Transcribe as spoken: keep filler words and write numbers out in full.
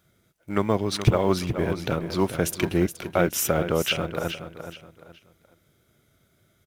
Numerus clausi werden dann so festgelegt, als sei Deutschland ein